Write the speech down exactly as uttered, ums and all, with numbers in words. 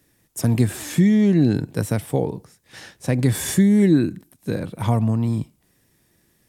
sein Gefühl des Erfolgs, sein Gefühl der Harmonie.